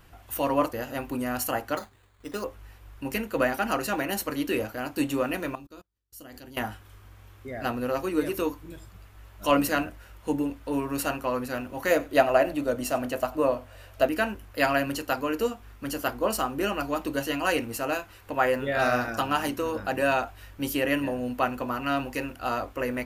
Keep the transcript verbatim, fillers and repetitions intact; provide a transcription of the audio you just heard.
forward ya, yang punya striker itu mungkin kebanyakan harusnya mainnya seperti itu ya, karena tujuannya memang ke strikernya. Yeah. Nah menurut aku juga yeah. gitu. Kalau misalkan hubung urusan kalau misalkan oke okay, yang lain juga bisa mencetak gol, tapi kan yang lain mencetak gol itu mencetak gol sambil melakukan tugas yang lain. Misalnya pemain yeah. uh, tengah itu yeah. ada mikirin mau umpan kemana, mungkin uh, playmaker